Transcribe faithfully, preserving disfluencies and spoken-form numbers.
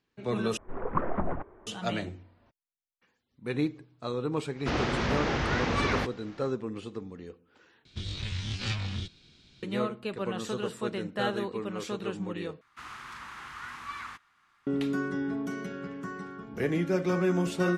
por los amén. Venid, adoremos a Cristo el Señor, que por nosotros fue tentado y por nosotros murió. Señor, que por nosotros fue tentado y por nosotros murió. Venid, aclamemos al